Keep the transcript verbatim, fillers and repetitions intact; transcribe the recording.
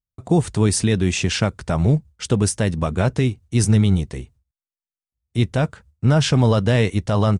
Каков твой следующий шаг к тому, чтобы стать богатой и знаменитой? Итак, наша молодая и талантливая